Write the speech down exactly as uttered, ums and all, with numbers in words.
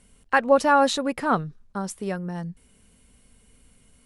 "At what hour shall we come?" asked the young man.